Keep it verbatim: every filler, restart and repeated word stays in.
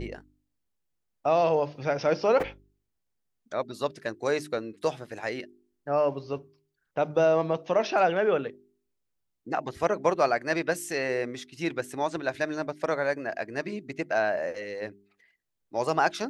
الحقيقة. اه هو ف- سعيد صالح. اه بالظبط، كان كويس وكان تحفة في الحقيقة. اه بالظبط. طب آه، ما تتفرجش على اجنبي ولا ايه؟ لا بتفرج برضو على أجنبي، بس آه، مش كتير. بس معظم الأفلام اللي أنا بتفرج عليها أجن- أجنبي بتبقى آه، معظمها أكشن.